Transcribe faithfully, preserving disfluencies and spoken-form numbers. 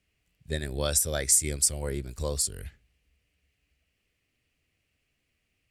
than it was to like see him somewhere even closer.